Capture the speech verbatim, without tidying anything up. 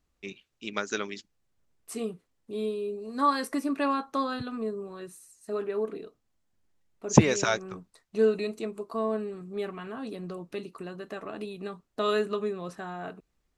y, y más de lo mismo. Sí, y no, es que siempre va todo de lo mismo, es, se vuelve aburrido. Sí, Porque mm, exacto. yo duré un tiempo con mi hermana viendo películas de terror y no, todo es lo mismo, o sea,